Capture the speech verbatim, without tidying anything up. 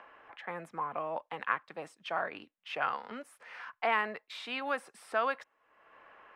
trans model and activist Jari Jones. And she was so excited